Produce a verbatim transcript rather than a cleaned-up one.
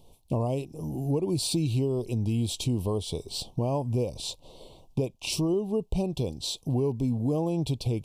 All right, what do we see here in these two verses? Well, this, that true repentance will be willing to take